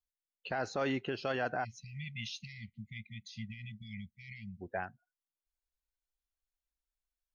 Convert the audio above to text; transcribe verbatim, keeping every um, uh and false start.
کسایی که شاید از همه بیشتر تو فکر چیدن بالوپرم بودن